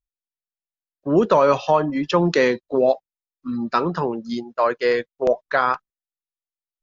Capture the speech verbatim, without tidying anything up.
古代漢語中嘅國唔等同現代嘅國家